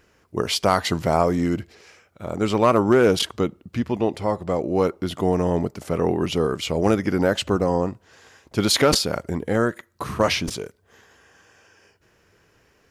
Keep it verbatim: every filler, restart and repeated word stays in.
where stocks are valued. Uh, there's a lot of risk, but people don't talk about what is going on with the Federal Reserve. So I wanted to get an expert on to discuss that, and Eric crushes it.